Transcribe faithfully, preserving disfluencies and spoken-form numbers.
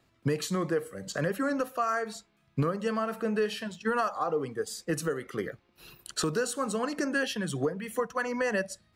Makes no difference. And if you're in the fives, knowing the amount of conditions, you're not autoing this. It's very clear. So this one's only condition is win before twenty minutes